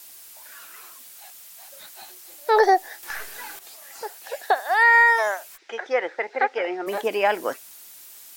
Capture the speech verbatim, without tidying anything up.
¿Qué quiere? Espera, espera que Benjamín quiere algo.